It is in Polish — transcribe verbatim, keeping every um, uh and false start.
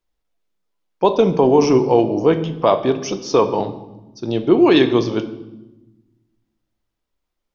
"Potem położył ołówek i papier przed sobą, co nie było jego zwyczajem."